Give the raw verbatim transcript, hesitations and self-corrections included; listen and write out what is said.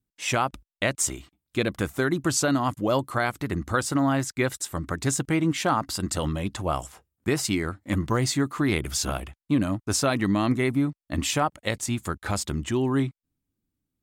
Shop Etsy. Get up to thirty percent off well-crafted and personalized gifts from participating shops until May twelfth. This year, embrace your creative side. You know, the side your mom gave you. And shop Etsy for custom jewelry,